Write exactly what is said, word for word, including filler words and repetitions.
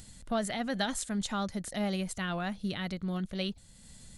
'Twas ever thus from childhood's earliest hour, he added mournfully.